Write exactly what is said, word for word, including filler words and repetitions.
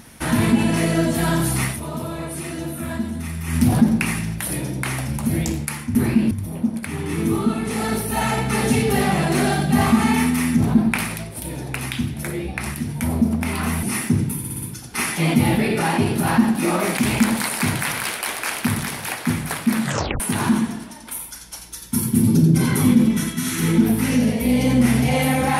And everybody clap your hands. I feel it in the air.